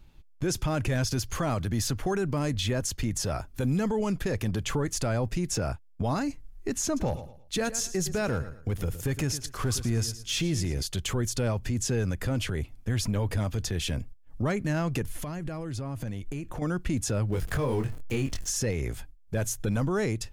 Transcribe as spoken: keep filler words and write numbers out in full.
This podcast is proud to be supported by Jets Pizza, the number one pick in Detroit-style pizza. Why? It's simple. Jets, Jets is better. better. With the thickest, crispiest, cheesiest Detroit-style pizza in the country, there's no competition. Right now, get five dollars off any eight-corner pizza with code eight save. That's the number eight,